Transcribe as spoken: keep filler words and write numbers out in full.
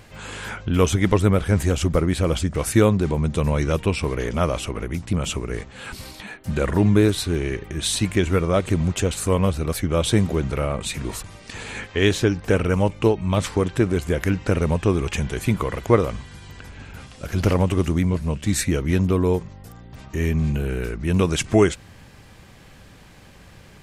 Los equipos de emergencia supervisan la situación. De momento no hay datos sobre nada, sobre víctimas, sobre derrumbes. Eh, sí que es verdad que en muchas zonas de la ciudad se encuentra sin luz. Es el terremoto más fuerte desde aquel terremoto del ochenta y cinco, ¿recuerdan? Aquel terremoto que tuvimos noticia viéndolo en, eh, viendo después